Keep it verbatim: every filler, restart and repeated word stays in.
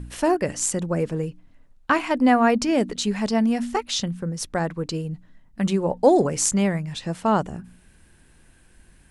"Fergus," said Waverley, "I had no idea that you had any affection for Miss Bradwardine, and you were always sneering at her father."